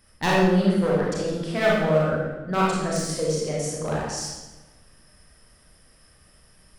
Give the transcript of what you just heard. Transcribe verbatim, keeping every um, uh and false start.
Adam leaned forward, taking care, however, not to press his face against the glass.